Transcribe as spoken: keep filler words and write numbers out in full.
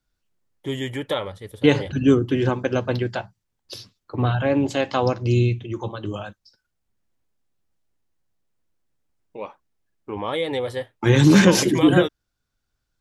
tujuh juta Mas itu Ya, satunya. tujuh tujuh sampai delapan juta. Kemarin saya tawar di tujuh koma dua. Wah, lumayan ya Mas ya. Lumayan, Mas. Habis mahal.